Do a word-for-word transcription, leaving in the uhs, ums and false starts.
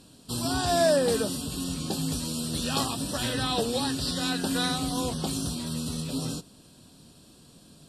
Afraid! You're afraid of what you know.